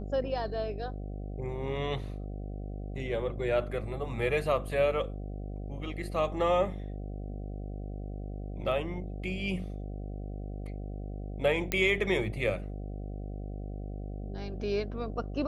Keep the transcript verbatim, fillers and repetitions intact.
Answer ही आ जाएगा। ठीक है, मेरे को याद करना। तो मेरे हिसाब से यार गूगल की स्थापना नाइन्टी नाइन्टी एट में हुई थी यार। नाइन्टी एट में पक्की